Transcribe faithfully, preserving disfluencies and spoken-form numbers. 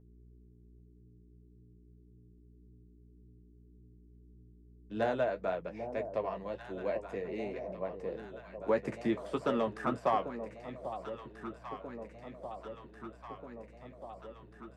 لا لا، ب- بتحتاج طبعا وقت، ووقت ايه يعني، وقت وقت كتير، خصوصا لو امتحان صعب.